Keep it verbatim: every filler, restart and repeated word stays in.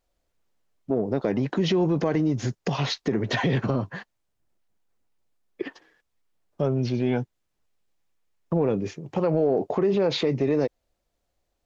もうなんか陸上部ばりにずっと走ってるみたいな感じでやっそうなんですよ。ただもう、これじゃ試合出れない。